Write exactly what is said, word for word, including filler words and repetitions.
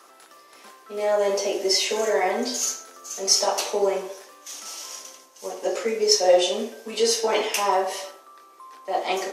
You now then take this shorter end and start pulling. Like the previous version, we just won't have that anchor